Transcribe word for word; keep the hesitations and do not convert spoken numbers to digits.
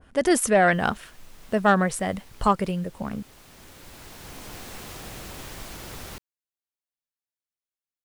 "That is fair enough," the farmer said, pocketing the coin.